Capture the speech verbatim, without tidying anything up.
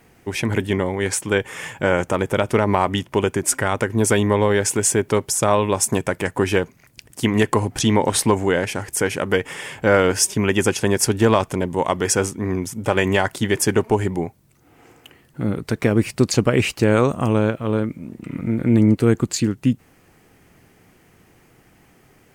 všem hrdinou, jestli e, ta literatura má být politická, tak mě zajímalo, jestli si to psal vlastně tak jako, že tím někoho přímo oslovuješ a chceš, aby e, s tím lidi začali něco dělat, nebo aby se m, dali nějaký věci do pohybu. Tak já bych to třeba i chtěl, ale, ale není to jako cíl té